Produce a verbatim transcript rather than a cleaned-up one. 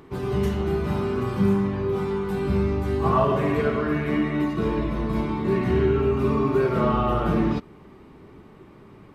I'll be everything to you that I